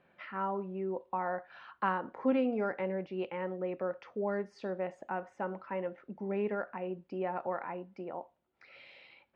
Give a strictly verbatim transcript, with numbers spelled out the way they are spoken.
how you are um, putting your energy and labor towards service of some kind of greater idea or ideal.